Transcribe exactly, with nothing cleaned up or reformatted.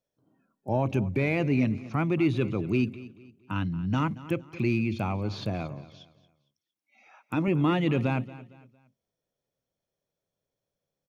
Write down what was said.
or to bear the infirmities of the weak and not to please ourselves. I'm reminded of that